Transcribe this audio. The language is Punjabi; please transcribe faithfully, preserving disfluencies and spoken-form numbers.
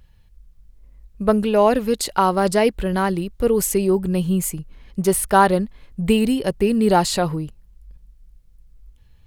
ਬੰਗਲੌਰ ਵਿੱਚ ਆਵਾਜਾਈ ਪ੍ਰਣਾਲੀ ਭਰੋਸੇਯੋਗ ਨਹੀਂ ਸੀ, ਜਿਸ ਕਾਰਨ ਦੇਰੀ ਅਤੇ ਨਿਰਾਸ਼ਾ ਹੋਈ।